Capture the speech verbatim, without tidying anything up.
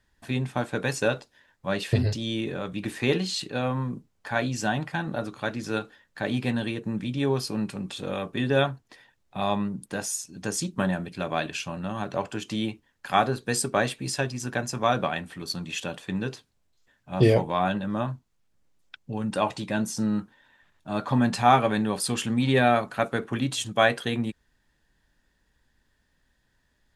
auf jeden Fall verbessert, weil ich finde, Mhm. die, äh, wie gefährlich ähm, K I sein kann, also gerade diese K I-generierten Videos und, und äh, Bilder, ähm, das, das sieht man ja mittlerweile schon, ne? Halt auch durch die, gerade das beste Beispiel ist halt diese ganze Wahlbeeinflussung, die stattfindet, äh, Ja, vor Wahlen immer. Und auch die ganzen äh, Kommentare, wenn du auf Social Media, gerade bei politischen Beiträgen, die